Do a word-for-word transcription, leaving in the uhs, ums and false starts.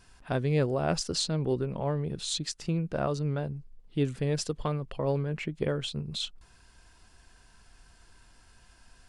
Having at last assembled an army of sixteen thousand men, he advanced upon the parliamentary garrisons.